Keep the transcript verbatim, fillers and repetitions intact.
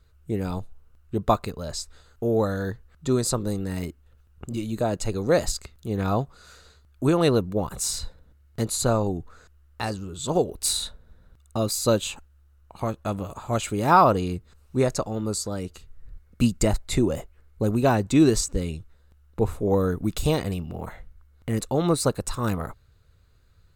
you know, your bucket list, or doing something that you, you got to take a risk, you know? We only live once. And so, as a result of such har- of a harsh reality, we have to almost, like, beat death to it. Like, we got to do this thing before we can't anymore. And it's almost like a timer.